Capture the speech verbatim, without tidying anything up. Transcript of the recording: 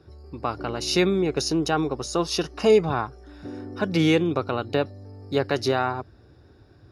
bakala shim ya kesenjam ke pesau sirkai ba hadian bakala dep ya kajab